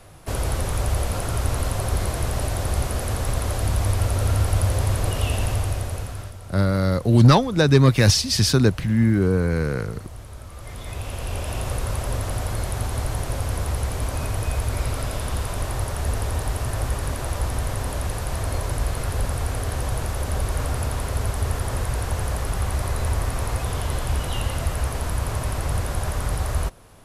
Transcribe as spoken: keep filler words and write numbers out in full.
Euh, au nom de la démocratie, c'est ça le plus... Euh,